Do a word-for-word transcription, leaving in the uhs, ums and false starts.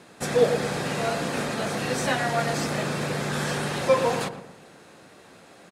Cool. The center one is